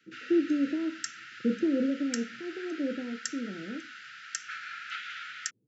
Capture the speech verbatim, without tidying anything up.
크기가 보통 우리가 생각하는 사자보다 큰가요?